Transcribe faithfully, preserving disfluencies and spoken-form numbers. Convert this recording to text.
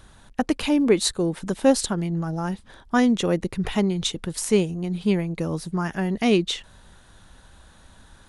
At the Cambridge School, for the first time in my life, I enjoyed the companionship of seeing and hearing girls of my own age.